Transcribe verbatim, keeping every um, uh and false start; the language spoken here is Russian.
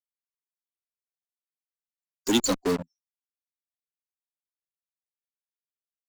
при каком